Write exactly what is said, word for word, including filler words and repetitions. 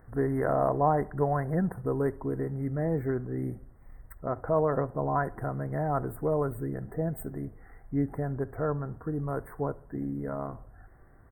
the uh, light going into the liquid, and you measure the uh, color of the light coming out as well as the intensity, you can determine pretty much what the uh,